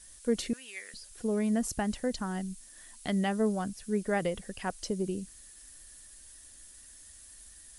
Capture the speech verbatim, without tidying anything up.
For two years, Florina spent her time and never once regretted her captivity.